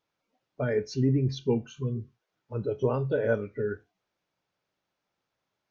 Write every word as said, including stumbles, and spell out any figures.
by its leading spokesman and Atlanta editor.